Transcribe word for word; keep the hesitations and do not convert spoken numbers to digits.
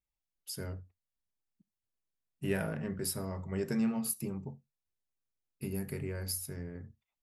O sea, ella empezaba, como ya teníamos tiempo, ella quería este,